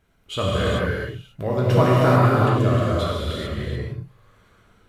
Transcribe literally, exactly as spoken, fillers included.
Some days, more than twenty thousand in two thousand seventeen.